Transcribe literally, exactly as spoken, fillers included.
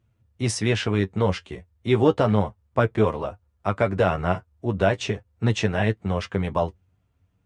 И свешивает ножки, и вот оно, поперло, а когда она, удача, начинает ножками болтать.